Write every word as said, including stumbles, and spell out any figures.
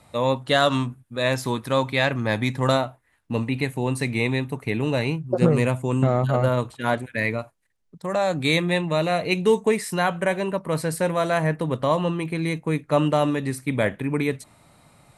तो क्या मैं सोच रहा हूँ कि यार मैं भी थोड़ा मम्मी के फोन से गेम वेम तो खेलूंगा ही जब मेरा फोन हाँ हाँ। ज्यादा चार्ज में रहेगा। तो थोड़ा गेम वेम वाला एक दो कोई स्नैपड्रैगन का प्रोसेसर वाला है तो बताओ मम्मी के लिए, कोई कम दाम में जिसकी बैटरी बड़ी अच्छी।